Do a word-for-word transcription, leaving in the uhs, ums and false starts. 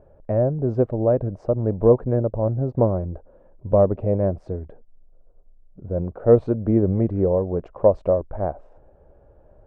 And, as if a light had suddenly broken in upon his mind, Barbicane answered, "Then cursed be the meteor which crossed our path."